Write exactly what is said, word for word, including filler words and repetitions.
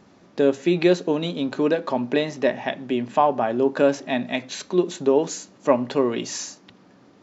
The figures only included complaints that had been filed by locals and excludes those from tourists